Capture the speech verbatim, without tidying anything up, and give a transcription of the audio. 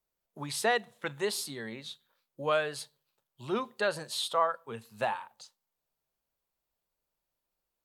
we said for this series was Luke doesn't start with that.